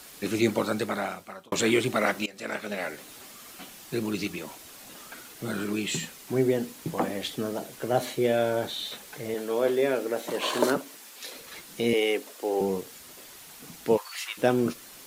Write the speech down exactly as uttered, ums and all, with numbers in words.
beneficio importante para, para todos ellos y para la clientela en general del municipio. Bueno, Luis. Muy bien, pues nada, gracias eh, Noelia, gracias Ana, eh, por, por citarnos